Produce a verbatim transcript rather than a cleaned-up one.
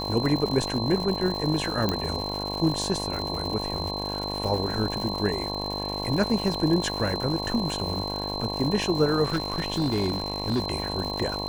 Nobody but Mister Midwinter and Mister Armadale, who insisted on going with him, followed her to the grave, and nothing has been inscribed on the tombstone but the initial letter of her Christian name and the date of her death.